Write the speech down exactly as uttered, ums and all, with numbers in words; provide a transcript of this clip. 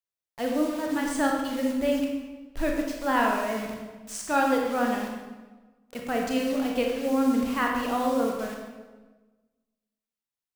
I won't let myself even think perfect flower and scarlet runner. If I do, I get warm and happy all over.